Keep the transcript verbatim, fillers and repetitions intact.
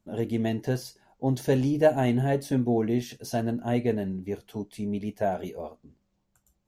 Regimentes und verlieh der Einheit symbolisch seinen eigenen Virtuti Militari Orden.